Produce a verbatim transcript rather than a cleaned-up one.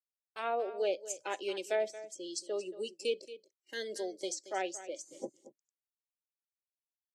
our wits at university so we could handle this crisis.